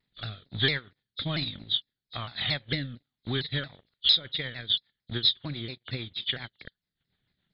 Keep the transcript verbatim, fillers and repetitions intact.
uh, their claims uh, have been withheld, such as this twenty-eight page chapter.